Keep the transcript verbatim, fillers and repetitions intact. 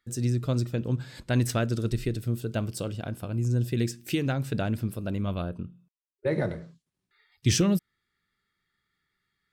setze diese konsequent um, dann die zweite, dritte, vierte, fünfte, dann wird es deutlich einfacher. In diesem Sinne, Felix, vielen Dank für deine fünf Unternehmerwahrheiten. Sehr gerne. Die Shownotes